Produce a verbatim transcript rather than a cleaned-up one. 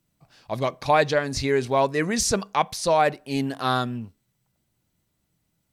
I've got Kai Jones here as well. There is some upside in um,